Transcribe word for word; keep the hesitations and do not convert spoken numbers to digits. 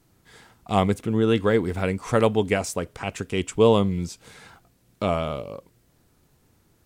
Um, it's been really great. We've had incredible guests like Patrick H. Willems, uh,